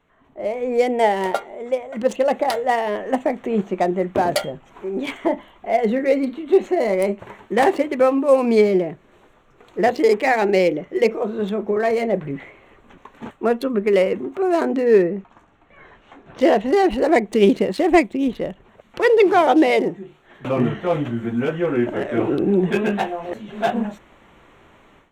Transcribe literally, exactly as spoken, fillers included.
Et il y en a les parce que la ca la la factrice quand elle passe, je lui ai dit: «Tu te sers, hein, là c'est des bonbons au miel, là c'est des caramels, l'écorce de chocolat il y en a plus». Moi je trouve qu'elle est un peu vendeuse. C'est la c'est la factrice, c'est la factrice. Prenez un caramel. Dans le temps, ils buvaient de la bière les facteurs.